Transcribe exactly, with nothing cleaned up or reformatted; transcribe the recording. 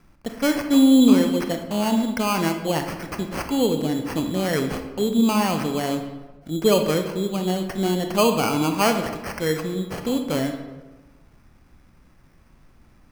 The first thing he knew was that Anne had gone up west to teach school again at Saint Mary's, eighty miles away, and Gilbert, he went out to Manitoba on a harvest excursion and stayed there.